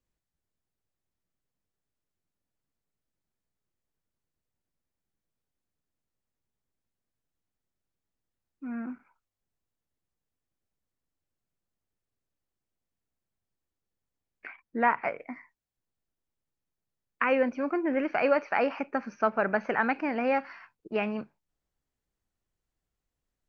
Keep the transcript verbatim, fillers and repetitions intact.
مم. لا. ايوه، انت ممكن تنزلي في اي وقت في اي حته في السفر، بس الاماكن اللي هي يعني